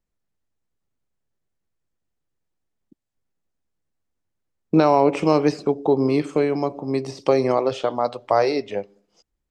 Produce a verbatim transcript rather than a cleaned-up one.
Não, a última vez que eu comi foi uma comida espanhola chamada paella.